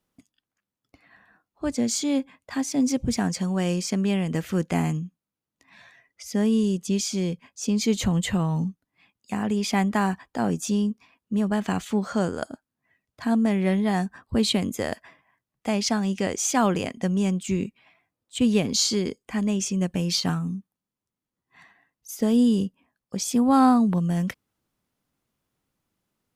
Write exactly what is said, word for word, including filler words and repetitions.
或者是他甚至不想成为身边人的负担。所以即使心事重重，压力山大到已经没有办法负荷了，他们仍然会选择戴上一个笑脸的面具，去掩饰他内心的悲伤。所以我希望我们